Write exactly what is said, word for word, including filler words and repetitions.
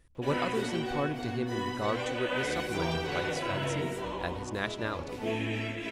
but what others imparted to him in regard to it was supplemented by his fancy and his nationality.